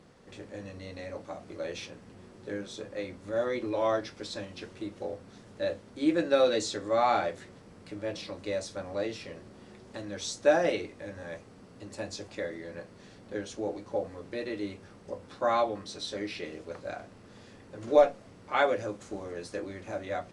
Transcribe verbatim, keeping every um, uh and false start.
to, in the neonatal population. There's a very large percentage of people that, even though they survive conventional gas ventilation and their stay in an intensive care unit, there's what we call morbidity or problems associated with that. And what I would hope for is that we would have the opportunity